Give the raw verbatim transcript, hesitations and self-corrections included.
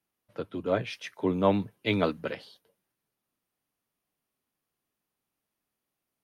Da tudais-ch cul nom Engelbrecht.